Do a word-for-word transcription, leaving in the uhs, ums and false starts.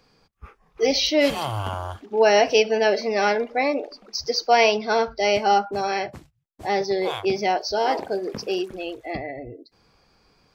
This should work, even though it's an item frame. It's displaying half day, half night, as it is outside, because it's evening and